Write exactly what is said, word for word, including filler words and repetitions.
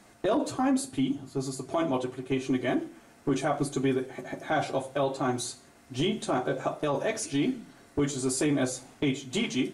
L times P, so this is the point multiplication again, which happens to be the hash of L times G, L X G, which is the same as H D G.